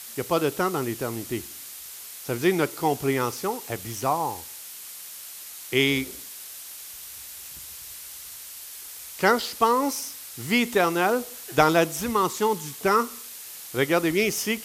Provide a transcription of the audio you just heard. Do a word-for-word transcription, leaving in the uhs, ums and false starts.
Il n'y a pas de temps dans l'éternité. Ça veut dire que notre compréhension est bizarre. Et quand je pense vie éternelle, dans la dimension du temps, regardez bien ici,